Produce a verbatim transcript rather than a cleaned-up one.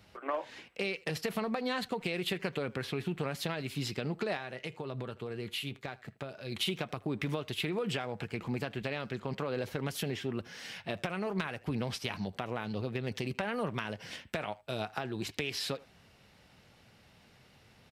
No. E eh, Stefano Bagnasco, che è ricercatore presso l'Istituto Nazionale di Fisica Nucleare e collaboratore del C I C A P, il C I C A P a cui più volte ci rivolgiamo perché è il Comitato Italiano per il Controllo delle Affermazioni sul eh, Paranormale. Qui non stiamo parlando ovviamente di paranormale, però eh, a lui spesso